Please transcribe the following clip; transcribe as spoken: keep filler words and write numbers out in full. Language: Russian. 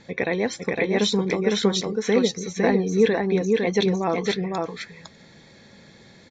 Королевство привержено долгосрочной цели создания мира без ядерного оружия.